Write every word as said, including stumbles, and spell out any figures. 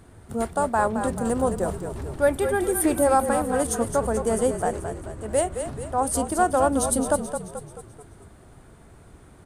गत बाउंड्री थिले मध्य twenty twenty fit हेबा पई भले छोट कर दिया जाई पारे। तेबे टॉस जीतिबा दल निश्चिंत